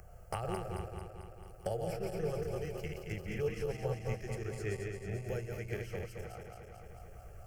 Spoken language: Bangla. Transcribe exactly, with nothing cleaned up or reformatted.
আরো অবসর নেওয়া ধোনিকে এই বিরল সম্মান দিতে চলেছে মুম্বাই ক্রিকেট সংস্থা।